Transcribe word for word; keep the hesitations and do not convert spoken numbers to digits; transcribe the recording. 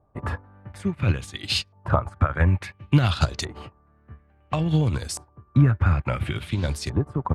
Zuverlässig, transparent, nachhaltig. Aurones, Ihr Partner für finanzielle Zukunft.